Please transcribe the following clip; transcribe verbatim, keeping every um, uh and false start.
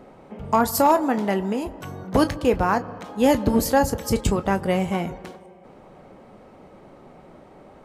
और सौर मंडल में बुध के बाद यह दूसरा सबसे छोटा ग्रह है।